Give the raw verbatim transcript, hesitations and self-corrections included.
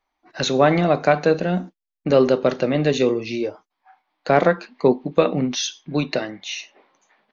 Es guanya la càtedra del Departament de Geologia, càrrec que ocupa uns vuit anys.